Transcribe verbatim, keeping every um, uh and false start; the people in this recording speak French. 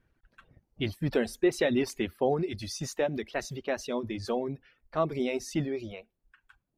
Il fut un spécialiste des faunes et du système de classification des zones cambrien-silurien.